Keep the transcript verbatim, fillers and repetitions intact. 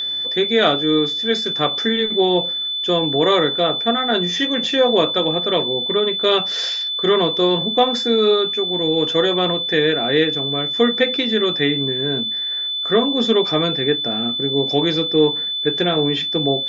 되게 아주 스트레스 다 풀리고 좀 뭐라 그럴까 편안한 휴식을 취하고 왔다고 하더라고. 그러니까 그런 어떤 호캉스 쪽으로 저렴한 호텔 아예 정말 풀 패키지로 돼 있는 그런 곳으로 가면 되겠다. 그리고 거기서 또 베트남 음식도 먹고